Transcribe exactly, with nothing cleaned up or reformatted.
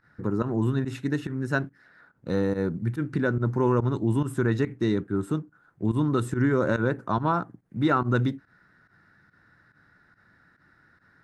yaparız ama uzun ilişkide şimdi sen e, bütün planını programını uzun sürecek diye yapıyorsun. Uzun da sürüyor evet ama bir anda bir